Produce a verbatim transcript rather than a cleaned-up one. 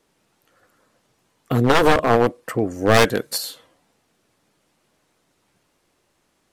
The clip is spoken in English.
Another hour to write it.